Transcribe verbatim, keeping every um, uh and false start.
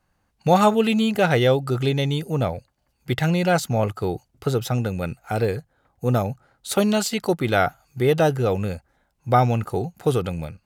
महाबलीनि गाहायाव गोग्लैनायनि उनाव, बिथांनि राजमहलखौ फोजोबस्रांदोंमोन आरो उनाव सन्यासि कपिलआ बे दागोआवनो वामनखौ फजदोंमोन।